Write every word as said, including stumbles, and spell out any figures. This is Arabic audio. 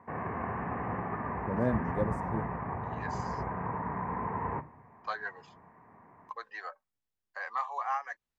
تمام، إجابة صحيحة. يس. طيب يا باشا، خد دي بقى. ما هو أعلى